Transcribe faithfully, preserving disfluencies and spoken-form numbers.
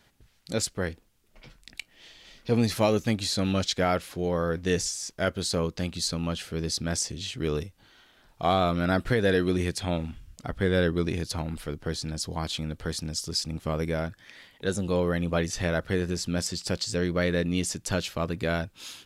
Let's pray. Heavenly Father, thank you so much, God, for this episode. Thank you so much for this message, really. Um, and I pray that it really hits home. I pray that it really hits home for the person that's watching and the person that's listening, Father God. It doesn't go over anybody's head. I pray that this message touches everybody that needs to touch, Father God.